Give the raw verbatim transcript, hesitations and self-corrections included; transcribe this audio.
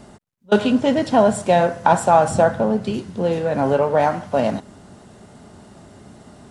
Looking through the telescope, I saw a circle of deep blue and a little round planet.